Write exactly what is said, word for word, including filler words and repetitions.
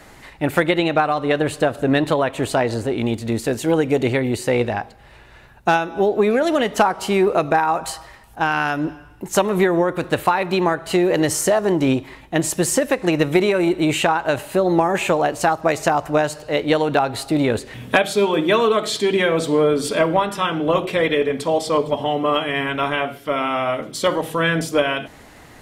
and forgetting about all the other stuff, the mental exercises that you need to do. So it's really good to hear you say that. Um, well, we really want to talk to you about um, some of your work with the five D Mark two and the seven D, and specifically the video you shot of Phil Marshall at South by Southwest at Yellow Dog Studios. Absolutely. Yellow Dog Studios was at one time located in Tulsa, Oklahoma, and I have uh, several friends that